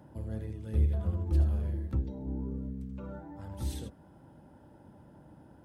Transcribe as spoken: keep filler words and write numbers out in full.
already late and I'm tired. I'm so